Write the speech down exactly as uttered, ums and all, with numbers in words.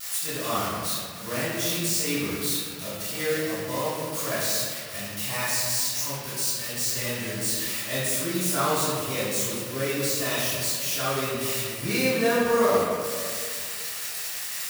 Twisted arms, brandishing sabers, appeared above crests and casques, trumpets, and standards, and three thousand heads with gray mustaches shouting, "Vive l'Empereur!"